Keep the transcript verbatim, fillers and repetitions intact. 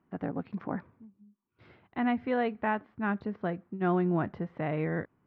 that they're looking for. Mm-hmm. And I feel like that's not just like knowing what to say or